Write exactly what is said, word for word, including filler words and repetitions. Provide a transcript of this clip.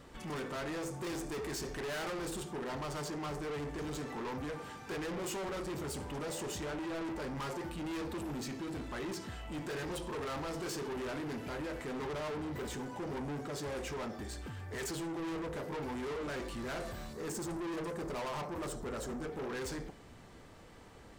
monetarias desde que se crearon estos programas hace más de veinte años en Colombia. Tenemos obras de infraestructura social y hábitat en más de quinientos municipios del país y tenemos programas de seguridad alimentaria que han logrado una inversión como nunca se ha hecho antes. Este es un gobierno que ha promovido la equidad, este es un gobierno que trabaja por la superación de pobreza y